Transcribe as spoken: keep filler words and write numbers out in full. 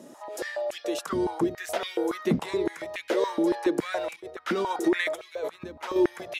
Uite știu, uite snow, uite gang, uite grow, uite bani, uite flow. Pune gluga, vinde blow, uite